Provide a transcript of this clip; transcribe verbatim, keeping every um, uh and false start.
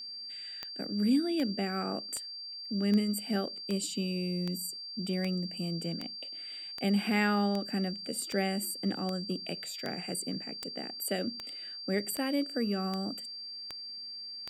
but really about women's health issues during the pandemic and how kind of the stress and all of the extra has impacted that. So we're excited for y'all to